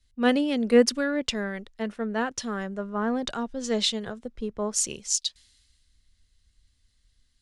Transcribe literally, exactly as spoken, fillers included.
Money and goods were returned, and from that time the violent opposition of the people ceased.